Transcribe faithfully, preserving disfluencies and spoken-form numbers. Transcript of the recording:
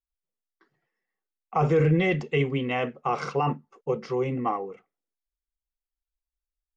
Addurnid ei wyneb â chlamp o drwyn mawr.